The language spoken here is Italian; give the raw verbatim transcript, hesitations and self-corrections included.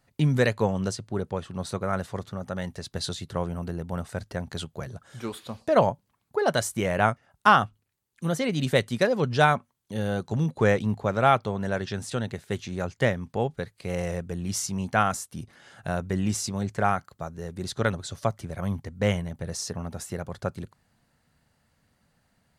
in Vereconda, seppure poi sul nostro canale fortunatamente spesso si trovino delle buone offerte anche su quella. Giusto. Però quella tastiera ha una serie di difetti che avevo già eh, comunque inquadrato nella recensione che feci al tempo, perché bellissimi i tasti, eh, bellissimo il trackpad, e vi riscorrendo che sono fatti veramente bene per essere una tastiera portatile